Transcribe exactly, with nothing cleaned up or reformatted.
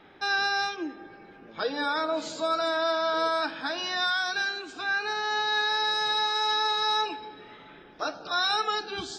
حي على الصلاة حي على الفلاح قد قامت الصلاة